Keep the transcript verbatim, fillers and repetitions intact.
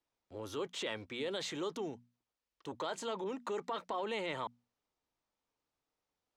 म्हजो चॅम्पियन आशिल्लो तूं. तुकाच लागून करपाक पावलें हें हांव.